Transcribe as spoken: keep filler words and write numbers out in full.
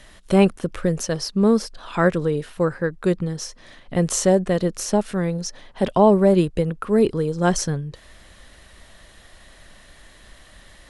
thanked the princess most heartily for her goodness, and said that its sufferings had already been greatly lessened.